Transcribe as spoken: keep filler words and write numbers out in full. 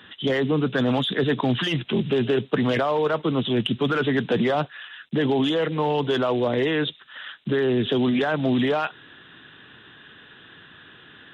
y ahí es donde tenemos ese conflicto. Desde primera hora, pues nuestros equipos de la Secretaría de Gobierno, de la U A E S P, de Seguridad, de Movilidad,